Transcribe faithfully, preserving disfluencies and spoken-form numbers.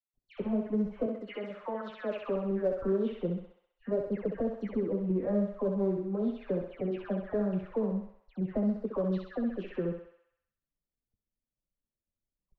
It has been stated when a form of sexual evaporation that the capacity of the earth for holding moisture in its transparent form depends upon its temperature.